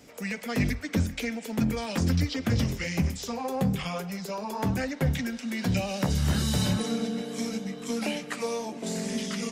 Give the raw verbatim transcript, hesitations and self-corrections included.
Reapply your lip because it came off from the glass. The D J plays your favorite song, Kanye's on. Now you're beckoning for me to dance. Pulling me, pulling me close.